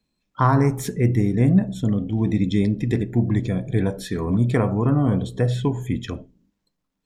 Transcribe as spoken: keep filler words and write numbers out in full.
Alex ed Helen sono due dirigenti delle pubbliche relazioni che lavorano nello stesso ufficio.